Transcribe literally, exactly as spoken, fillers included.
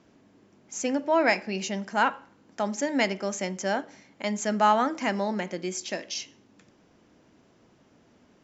Singapore Recreation Club Thomson Medical Centre and Sembawang Tamil Methodist Church